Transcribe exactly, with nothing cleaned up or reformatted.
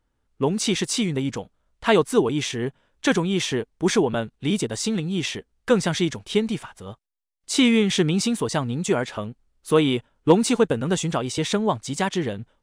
龙气是气运的一种，它有自我意识，这种意识不是我们理解的心灵意识，更像是一种天地法则。气运是民心所向凝聚而成，所以龙气会本能地寻找一些声望极佳之人，